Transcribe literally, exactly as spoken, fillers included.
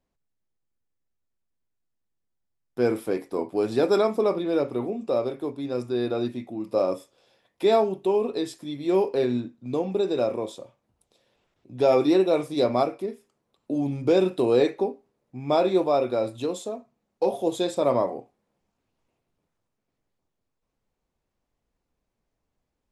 Perfecto, pues ya te lanzo la primera pregunta, a ver qué opinas de la dificultad. ¿Qué autor escribió El nombre de la rosa? ¿Gabriel García Márquez, Humberto Eco, Mario Vargas Llosa o José Saramago?